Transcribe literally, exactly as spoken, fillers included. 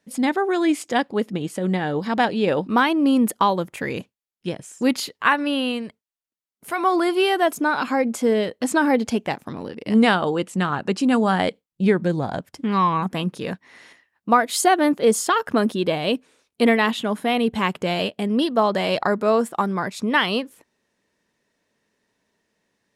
It's never really stuck with me, so no. How about you? Mine means olive tree. Yes. Which, I mean, from Olivia, that's not hard to, it's not hard to take that from Olivia. No, it's not. But you know what? You're beloved. Aw, thank you. March seventh is Sock Monkey Day. International Fanny Pack Day and Meatball Day are both on March ninth.